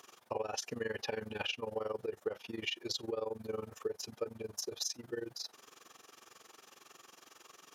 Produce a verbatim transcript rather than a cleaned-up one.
Alaska Maritime National Wildlife Refuge is well known for its abundance of seabirds.